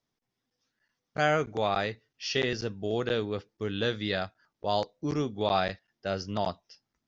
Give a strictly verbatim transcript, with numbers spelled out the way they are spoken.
Paraguay shares a border with Bolivia while Uruguay does not.